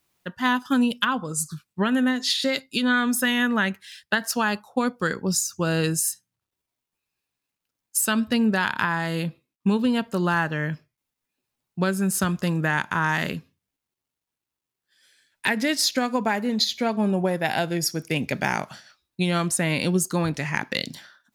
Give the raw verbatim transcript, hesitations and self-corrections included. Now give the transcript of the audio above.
the path, honey, I was running that shit. You know what I'm saying? Like, that's why corporate was, was something that I, moving up the ladder wasn't something that I, I did struggle, but I didn't struggle in the way that others would think about. You know what I'm saying? It was going to happen.